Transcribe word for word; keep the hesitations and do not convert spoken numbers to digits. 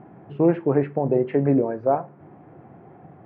SUS correspondente em milhões a